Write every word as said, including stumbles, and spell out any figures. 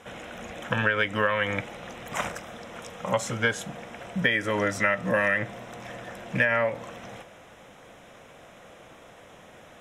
from really growing. Also, this basil is not growing. Now,